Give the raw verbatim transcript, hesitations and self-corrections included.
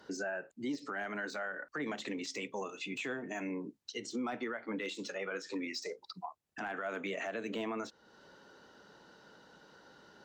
is that these parameters are pretty much going to be staple of the future. And it might be a recommendation today, but it's going to be a staple tomorrow. And I'd rather be ahead of the game on this.